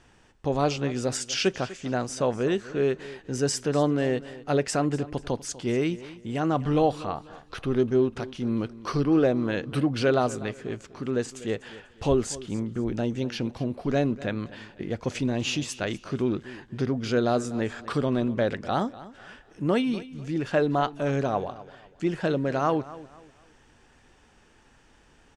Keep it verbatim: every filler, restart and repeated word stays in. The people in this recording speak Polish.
poważnych zastrzykach finansowych ze strony Aleksandry Potockiej, Jana Blocha, który był takim królem dróg żelaznych w Królestwie Polskim, był największym konkurentem jako finansista i król dróg żelaznych Kronenberga, no i Wilhelma Raua. Wilhelm Rau